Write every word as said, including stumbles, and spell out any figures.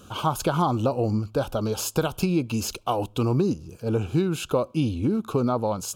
ska handla om detta med strategisk autonomi. Eller hur ska E U kunna vara en